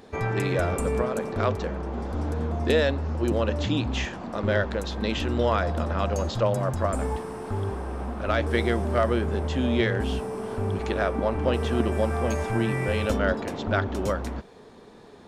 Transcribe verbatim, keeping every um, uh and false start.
the, uh, the product out there. Then we want to teach Americans nationwide on how to install our product. And I figure probably within two years, we could have one point two to one point three million Americans back to work.